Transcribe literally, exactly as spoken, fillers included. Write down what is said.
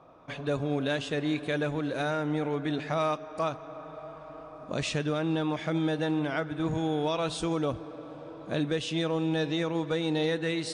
وحده لا شريك له الآمر بالحاقة، وأشهد أن محمدًا عبده ورسوله البشير النذير بين يدي